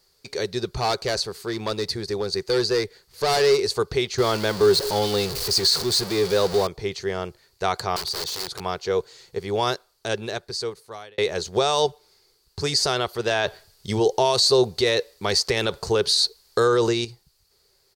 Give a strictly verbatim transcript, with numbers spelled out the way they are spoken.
I do the podcast for free Monday, Tuesday, Wednesday, Thursday. Friday is for Patreon members only. It's exclusively available on patreon.com slash James Camacho. If you want an episode Friday as well, please sign up for that. You will also get my stand-up clips early